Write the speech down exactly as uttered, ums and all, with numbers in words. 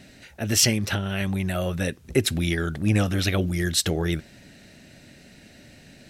At the same time, we know that it's weird. We know there's like a weird story.